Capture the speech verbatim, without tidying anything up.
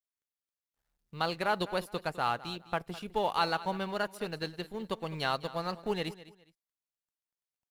Malgrado questo Casati partecipò alla commemorazione del defunto cognato con alcune ris-